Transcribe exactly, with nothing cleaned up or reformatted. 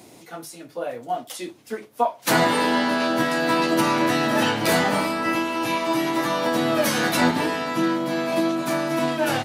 You come see him play. One, two, three, four.